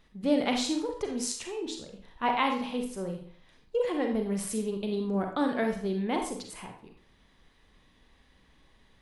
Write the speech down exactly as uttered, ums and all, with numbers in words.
Then, as she looked at me strangely, I added hastily, "You haven't been receiving any more unearthly messages, have you?"